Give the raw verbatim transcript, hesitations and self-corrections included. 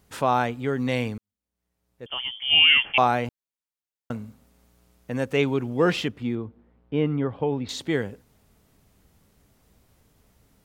your name, that by and that they would worship you in your Holy Spirit.